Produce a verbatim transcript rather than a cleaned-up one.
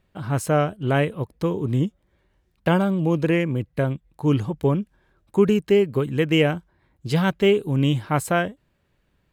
ᱦᱟᱥᱟ ᱞᱟᱭ ᱚᱠᱛᱚ ᱩᱱᱤ ᱴᱟᱲᱟᱝ ᱢᱩᱫᱽᱨᱮ ᱢᱤᱫᱴᱟᱝ ᱠᱩᱞ ᱦᱚᱯᱚᱱ ᱠᱩᱰᱤ ᱛᱮᱭ ᱜᱚᱡ ᱞᱮᱫᱮᱭᱟ, ᱡᱟᱦᱟᱸᱛᱮ ᱩᱱᱤ ᱦᱟᱥᱟᱭ